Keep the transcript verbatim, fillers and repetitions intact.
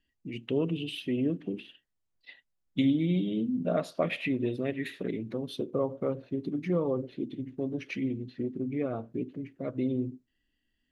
de todos os filtros e das pastilhas, né, de freio. Então, você troca filtro de óleo, filtro de combustível, filtro de ar, filtro de cabine.